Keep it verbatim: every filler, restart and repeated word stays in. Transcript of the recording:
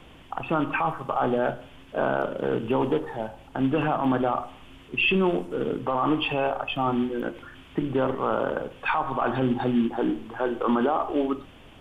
عشان تحافظ على جودتها، عندها عملاء، شنو برامجها عشان تقدر تحافظ على هال هال هالعملاء